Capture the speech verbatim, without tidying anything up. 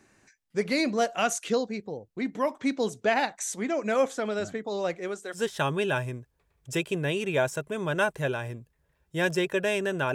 The game let us kill people. We broke people's backs. We don't know if some of those people like it was their शामिल आहिनि जेकी नई रियासत में मना थियल आहिनि या जेकॾहिं इन